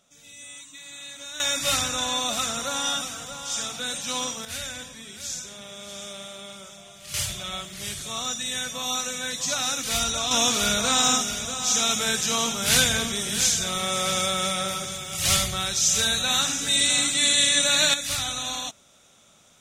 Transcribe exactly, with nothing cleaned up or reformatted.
میخواد یه بار به کربلا برم شب جمعه بیشتر همش دلم میگیره